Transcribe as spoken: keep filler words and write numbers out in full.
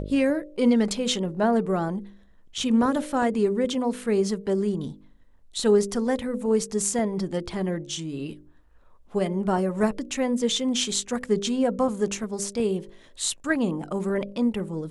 Here, in imitation of Malibran, she modified the original phrase of Bellini, so as to let her voice descend to the tenor G, when by a rapid transition she struck the G above the treble stave, springing over an interval of